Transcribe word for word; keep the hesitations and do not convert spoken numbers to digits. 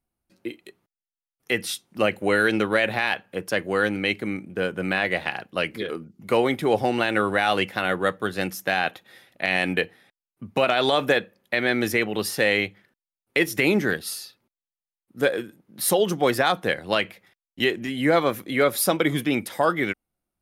it, it's like wearing the red hat. It's like wearing the make 'em the the MAGA hat. Like yeah. going to a Homelander rally kind of represents that. And but I love that M M is able to say it's dangerous. The Soldier Boy's out there. Like you, you have a you have somebody who's being targeted